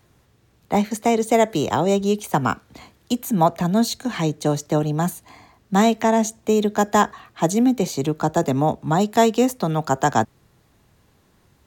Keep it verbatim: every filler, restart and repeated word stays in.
ライフスタイルセラピー青柳ゆき様、いつも楽しく拝聴しております。前から知っている方、初めて知る方でも毎回ゲストの方が